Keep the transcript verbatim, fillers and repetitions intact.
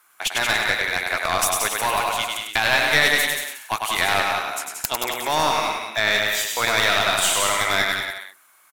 És nem engedi neked azt, hogy valakit elengedj, aki elvált. Amúgy van egy olyan jelenet sor, ami meg